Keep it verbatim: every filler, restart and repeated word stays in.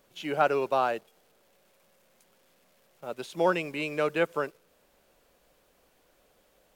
teach you how to abide. Uh, this morning being no different.